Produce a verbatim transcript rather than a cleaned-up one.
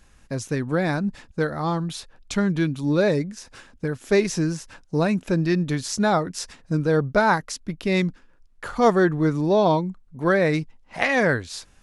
As they ran, their arms turned into legs, their faces lengthened into snouts, and their backs became covered with long gray hairs.